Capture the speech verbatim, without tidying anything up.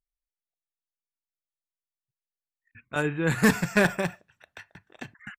Ah, je-